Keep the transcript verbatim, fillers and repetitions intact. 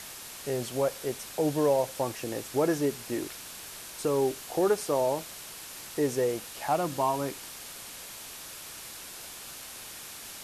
is what its overall function is. What does it do? So cortisol is a catabolic